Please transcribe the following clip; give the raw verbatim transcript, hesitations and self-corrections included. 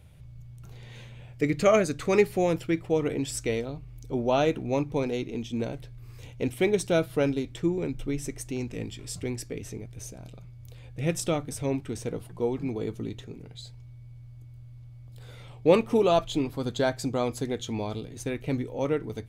The guitar has a twenty-four and three quarter inch scale, a wide one point eight inch nut, and fingerstyle friendly two and three sixteenth inch string spacing at the saddle. The headstock is home to a set of golden Waverly tuners. One cool option for the Jackson Browne signature model is that it can be ordered with a